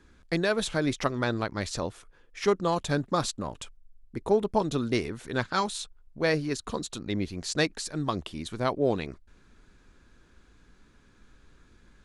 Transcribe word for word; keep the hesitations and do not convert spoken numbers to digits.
A nervous, highly strung man like myself should not and must not be called upon to live in a house where he is constantly meeting snakes and monkeys without warning.